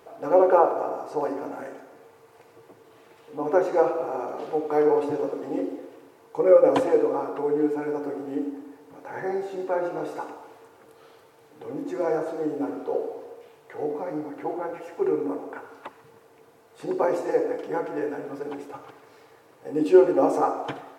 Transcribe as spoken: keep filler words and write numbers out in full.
なかなかそうはいかない。私が牧会をしていた時にこのような制度が導入された時に大変心配しました。土日が休みになると教会には教会に来てくれるのか心配して気が気でなりませんでした。日曜日の朝